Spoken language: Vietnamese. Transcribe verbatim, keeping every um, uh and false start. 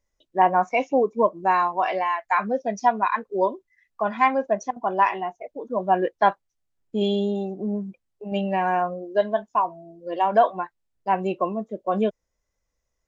là nó sẽ phụ thuộc vào gọi là tám mươi phần trăm vào ăn uống, còn hai mươi phần trăm còn lại là sẽ phụ thuộc vào luyện tập. Thì ừ, mình là dân văn phòng, người lao động mà, làm gì có một có nhiều